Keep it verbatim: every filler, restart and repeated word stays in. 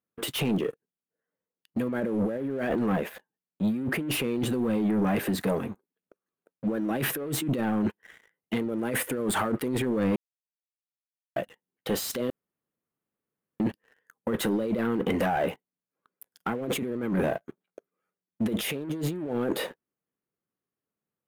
to change it. No matter where you're at in life, you can change the way your life is going. When life throws you down, and when life throws hard things your way, to stand or to lay down and die. I want you to remember that. The changes you want